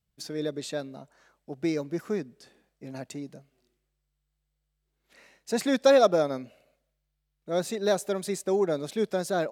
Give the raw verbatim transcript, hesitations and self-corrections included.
så vill jag bekänna och be om beskydd i den här tiden. Sen slutar hela bönen. Jag läste de sista orden. Då slutar den så här.